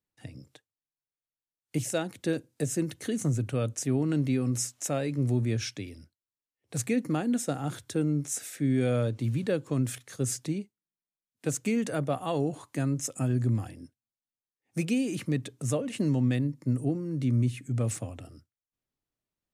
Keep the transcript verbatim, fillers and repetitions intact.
hängt. Ich sagte, es sind Krisensituationen, die uns zeigen, wo wir stehen. Das gilt meines Erachtens für die Wiederkunft Christi, das gilt aber auch ganz allgemein. Wie gehe ich mit solchen Momenten um, die mich überfordern?